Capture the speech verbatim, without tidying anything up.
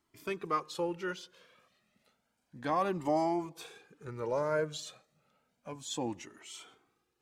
Think about soldiers. God involved in the lives of soldiers.